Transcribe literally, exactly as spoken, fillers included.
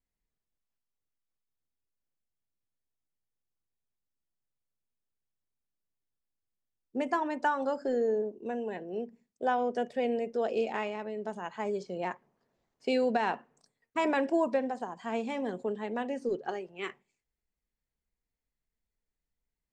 ไม่ต้องไม่ต้องก็คือมันเหมือนเราจะเทรนในตัว เอ ไอ อะเป็นภาษาไทยเฉยๆอะฟิลแบบให้มันพูดเป็นภาษาไทยให้เหมือนคนไทยมากที่สุดอะไรอย่างเงี้ย